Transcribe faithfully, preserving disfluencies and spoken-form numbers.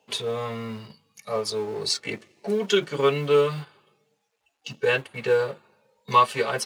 Ähm, also, es gibt gute Gründe, die Band wieder mal für eins